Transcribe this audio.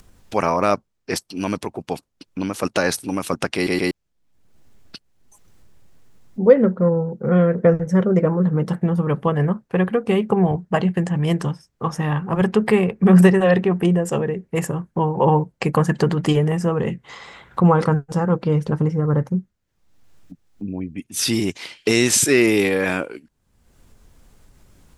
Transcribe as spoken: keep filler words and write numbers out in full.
Por ahora es- no me preocupo, no me falta esto, no me falta que... Bueno, con eh, alcanzar, digamos, las metas que nos sobreponen, ¿no? Pero creo que hay como varios pensamientos. O sea, a ver, tú qué, me gustaría saber qué opinas sobre eso, o, o qué concepto tú tienes sobre cómo alcanzar o qué es la felicidad para ti. Muy bien. Sí, es, eh,